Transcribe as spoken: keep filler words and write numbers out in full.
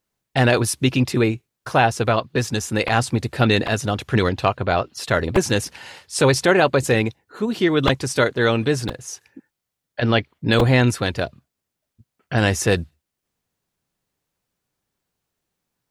and I was speaking to a class about business, and they asked me to come in as an entrepreneur and talk about starting a business. So I started out by saying, who here would like to start their own business? And like no hands went up. And I said,